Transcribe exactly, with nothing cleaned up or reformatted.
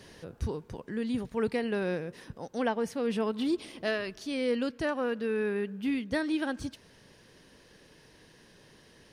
pour, pour le livre pour lequel euh, on, on la reçoit aujourd'hui, euh, qui est l'auteur de, du, d'un livre intitulé